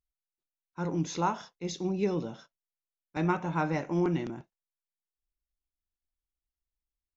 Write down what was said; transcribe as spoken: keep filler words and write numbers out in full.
Har ûntslach is ûnjildig, wy moatte har wer oannimme.